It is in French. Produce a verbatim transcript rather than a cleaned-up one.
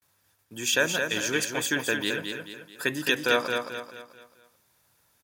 Duchesne est jurisconsulte habile, prédicateur